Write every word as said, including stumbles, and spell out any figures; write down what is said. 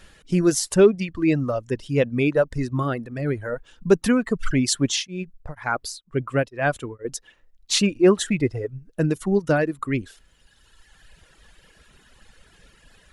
He was so deeply in love that he had made up his mind to marry her, but through a caprice which she, perhaps, regretted afterwards, she ill-treated him, and the fool died of grief.